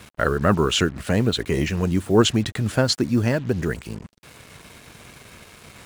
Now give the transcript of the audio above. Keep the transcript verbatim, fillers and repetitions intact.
I remember a certain famous occasion when you forced me to confess that you had been drinking.